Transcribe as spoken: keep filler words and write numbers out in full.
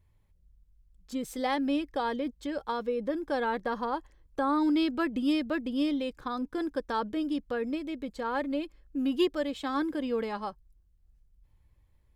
जिसलै में कालज च आवेदन करा 'रदा हा तां उ'नें बड्डियें बड्डियें लेखांकन कताबें गी पढ़ने दे बिचार ने मिगी परेशान करी ओड़ेआ हा।